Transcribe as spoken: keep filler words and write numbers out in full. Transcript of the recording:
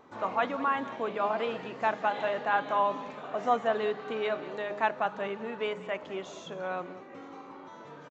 A hagyományt, hogy a régi Kárpátalja, tehát az azelőtti kárpátaljai művészek is